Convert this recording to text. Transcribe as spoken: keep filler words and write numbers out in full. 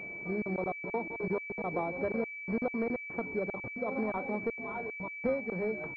निर्मला को जो बात करी है, मैंने सब किया था खुद अपने हाथों से, जो है